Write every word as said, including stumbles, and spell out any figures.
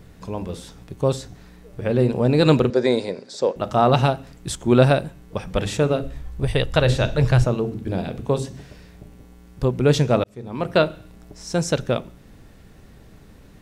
Columbus because waxay leeyihiin waa inaga number badan yihiin so dhaqaalaha iskuulaha waxbarashada wixii qarasha dhankaas loo gudbinayaa because population ka la fiina marka censorka